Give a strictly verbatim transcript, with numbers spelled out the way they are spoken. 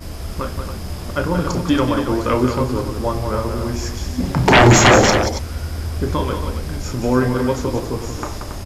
Like, like, I don't want to complete all my goals, I always want to have one where I always keep. If not, like, it's boring, like, what's the purpose?